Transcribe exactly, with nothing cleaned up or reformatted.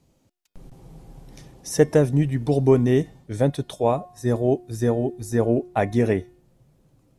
sept avenue du Bourbonnais, vingt-trois, zéro zéro zéro à Guéret